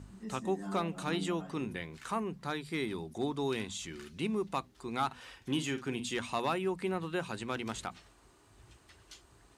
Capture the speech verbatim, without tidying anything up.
多国間海上訓練環太平洋合同演習リムパックがにじゅうくにちハワイ沖などで始まりました。